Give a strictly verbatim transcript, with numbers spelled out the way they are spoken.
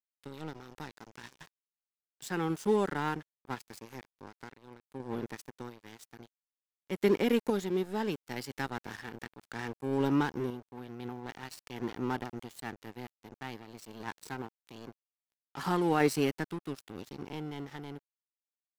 olemaan paikan päällä. Sanon suoraan, vastasi Herttuatar, jolle puhuin tästä toiveestani, etten erikoisemmin välittäisi tavata häntä, koska hän kuulemma, niin kuin minulle äsken Madame de Saint-Verten päivällisillä sanottiin, haluaisi, että tutustuisin ennen hänen